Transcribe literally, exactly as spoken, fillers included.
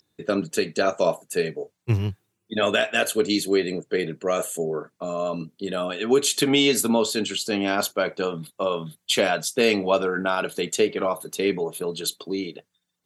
them to take death off the table. Mm-hmm. You know, that that's what he's waiting with bated breath for, um, you know, which to me is the most interesting aspect of, of Chad's thing, whether or not if they take it off the table, if he'll just plead.